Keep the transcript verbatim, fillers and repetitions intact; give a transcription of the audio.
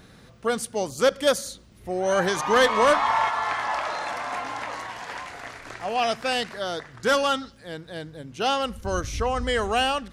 Principal Zipkis for his great work. I want to thank uh, Dylan and, and, and John for showing me around.